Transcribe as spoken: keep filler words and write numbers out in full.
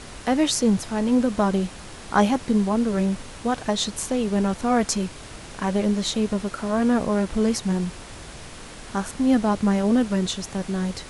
Ever since finding the body, I had been wondering what I should say when authority, either in the shape of a coroner or a policeman, asked me about my own adventures that night.